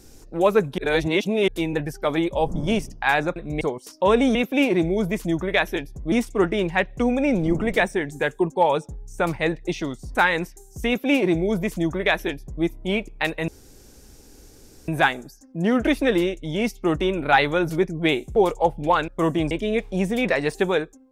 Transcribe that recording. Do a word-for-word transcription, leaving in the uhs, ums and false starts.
was a generation in the discovery of yeast as a main source. Early briefly removes these nucleic acids. Yeast protein had too many nucleic acids that could cause some health issues. Science safely removes these nucleic acids with heat and enzymes. Nutritionally, yeast protein rivals with whey, core of one protein, making it easily digestible